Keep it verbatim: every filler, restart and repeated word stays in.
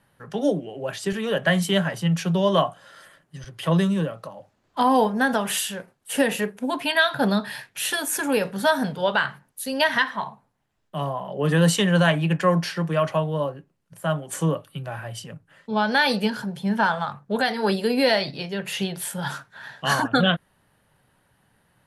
不过我我其实有点担心海鲜吃多了，就是嘌呤有点高。哦，那倒是，确实。不过平常可能吃的次数也不算很多吧，所以应该还好。啊、我觉得限制在一个周吃不要超过三五次，应该还行。哇，那已经很频繁了。我感觉我一个月也就吃一次。啊。那